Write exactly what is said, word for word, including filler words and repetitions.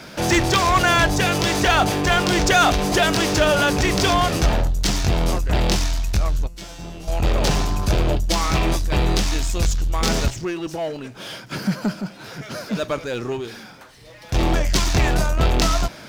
Cicciona, Gianluca, Gianluca, Gianluca, la cicciona. Really bony. La parte del rubio.